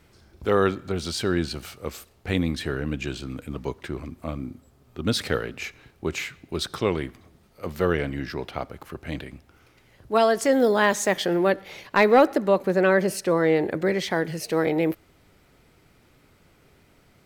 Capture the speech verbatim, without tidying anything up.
There are, there's a series of, of paintings here, images in, in the book too, on, on the miscarriage, which was clearly a very unusual topic for painting. Well, it's in the last section. What I wrote the book with an art historian, a British art historian named